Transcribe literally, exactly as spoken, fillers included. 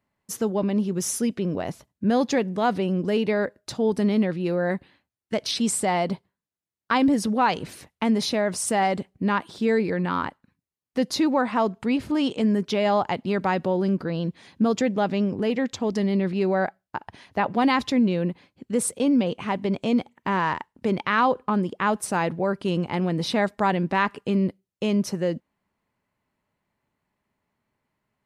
the woman he was sleeping with. Mildred Loving later told an interviewer that she said, "I'm his wife," and the sheriff said, "Not here, you're not." The two were held briefly in the jail at nearby Bowling Green. Mildred Loving later told an interviewer uh, that one afternoon, this inmate had been in uh, been out on the outside working, and when the sheriff brought him back in into the